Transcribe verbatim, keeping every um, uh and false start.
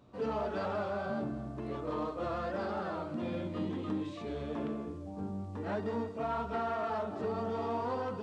دارم که باورم نمیشه، نگو فقط تو رو